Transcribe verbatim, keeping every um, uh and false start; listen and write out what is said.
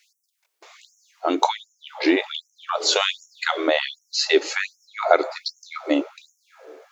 Ancora oggi la lavorazione del cammeo si effettua artisticamente.